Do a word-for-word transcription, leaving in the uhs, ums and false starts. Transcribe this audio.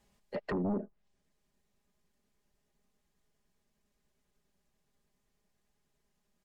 escribir.